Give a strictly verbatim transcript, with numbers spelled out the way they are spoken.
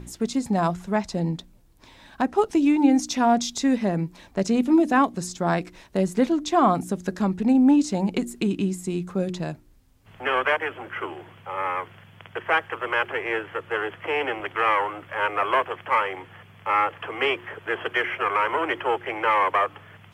which is now threatened. I put the union's charge to him that even without the strike, there's little chance of the company meeting its E E C quota. No, that isn't true. Uh, the fact of the matter is that there is pain in the ground and a lot of time uh, to make this additional. I'm only talking now about